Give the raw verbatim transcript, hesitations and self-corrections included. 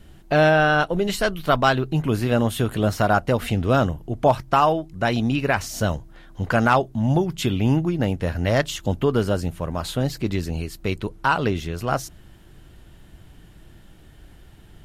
Uh, o Ministério do Trabalho, inclusive, anunciou que lançará até o fim do ano o Portal da Imigração, um canal multilingüe na internet com todas as informações que dizem respeito à legislação